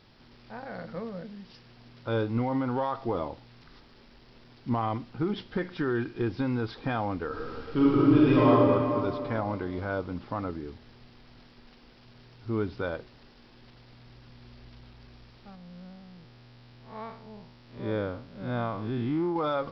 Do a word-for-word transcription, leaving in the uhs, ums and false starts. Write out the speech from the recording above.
Oh, who is uh, Norman Rockwell. Mom, whose picture is in this calendar? Who, who did the artwork for this calendar you have in front of you? Who is that? Yeah. Now, you uh,